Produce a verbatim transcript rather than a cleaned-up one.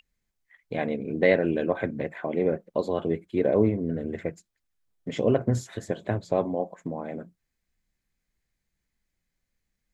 يعني الدايرة اللي الواحد بقت حواليه بقت أصغر بكتير قوي من اللي فاتت. مش هقول لك ناس خسرتها بسبب مواقف معينة.